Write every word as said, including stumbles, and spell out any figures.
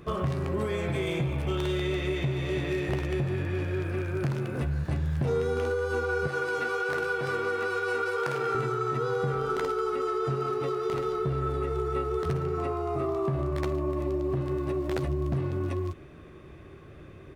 ringing clear.